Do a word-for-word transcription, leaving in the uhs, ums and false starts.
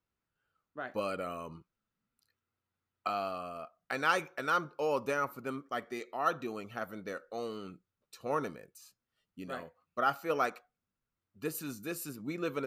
Right. But um, uh, and I and I'm all down for them, like they are doing, having their own tournaments, you know. Right. But I feel like this is this is we live in